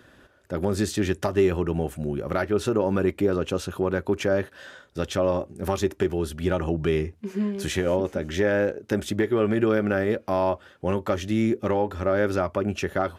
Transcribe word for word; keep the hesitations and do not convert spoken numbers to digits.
tak on zjistil, že tady jeho domov můj. A vrátil se do Ameriky a začal se chovat jako Čech, začal vařit pivo, sbírat houby, mm-hmm. což je jo, takže ten příběh je velmi dojemný a ono každý rok hraje v západních Čechách